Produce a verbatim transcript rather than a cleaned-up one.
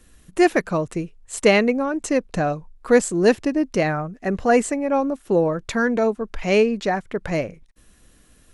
Difficulty. Standing on tiptoe, Chris lifted it down and placing it on the floor, turned over page after page.